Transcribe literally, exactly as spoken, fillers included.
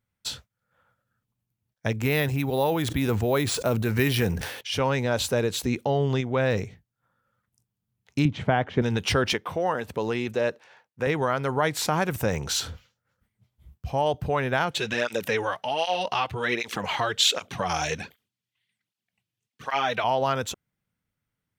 Again, he will always be the voice of division, showing us that it's the only way. Each faction in the church at Corinth believed that they were on the right side of things. Paul pointed out to them that they were all operating from hearts of pride. Pride all on its